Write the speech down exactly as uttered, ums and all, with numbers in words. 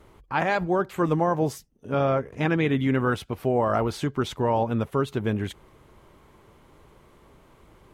I have worked for the Marvel's uh, animated universe before. I was Super Skrull in the first Avengers.